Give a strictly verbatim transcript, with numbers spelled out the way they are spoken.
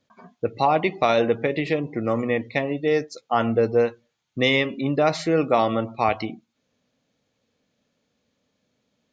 The party filed a petition to nominate candidates under the name Industrial Government Party.